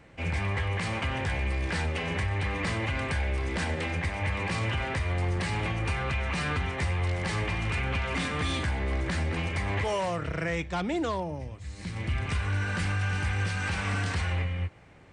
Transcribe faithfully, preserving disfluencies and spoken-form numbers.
Correcaminos.